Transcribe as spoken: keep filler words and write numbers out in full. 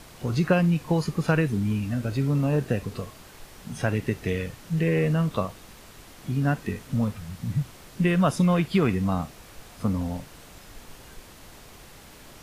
こう時間に拘束されずに、なんか自分のやりたいことされてて、で、なんか、いいなって思えたんですね。で、まあその勢いで、まあ、その、